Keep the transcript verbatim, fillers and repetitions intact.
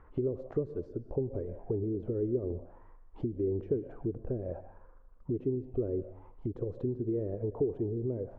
He lost Drusus at Pompeii when he was very young, he being choked with a pear, which in his play he tossed into the air and caught in his mouth.